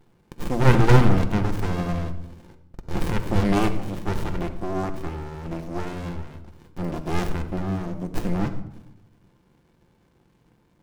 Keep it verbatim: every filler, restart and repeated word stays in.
Souvent, là, on a tendance à se faire former, que ce soit sur les côtes, les voies, comme des bêtes, un peu, au bout de chemin.